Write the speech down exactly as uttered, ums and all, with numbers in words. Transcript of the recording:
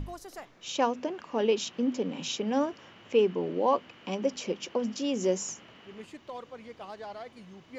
Shelton College International, Faber Walk and the Church of Jesus.